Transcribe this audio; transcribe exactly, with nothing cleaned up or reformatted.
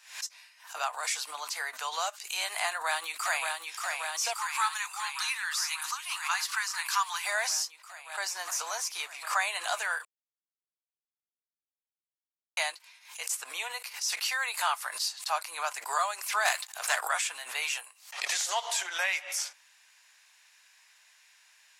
about Russia's military buildup in and around Ukraine. Around Ukraine. Around Several Ukraine. prominent world leaders, including Vice President Kamala Harris, President Zelensky of Ukraine, and other. And it's the Munich Security Conference talking about the growing threat of that Russian invasion. It is not too late